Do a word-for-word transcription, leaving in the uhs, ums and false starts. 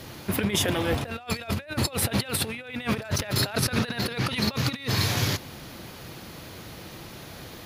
Information होवे लो वीरा बिल्कुल सज्जल सूई होई ने वीरा चेक कर सकदे ने। ते देखो जी बकरी